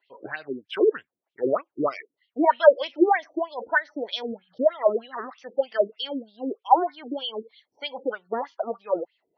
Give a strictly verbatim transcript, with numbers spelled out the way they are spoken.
having children, you know? Like, yeah, but if you are a single person and wow, you have to think of you, you only being single for the rest of your life.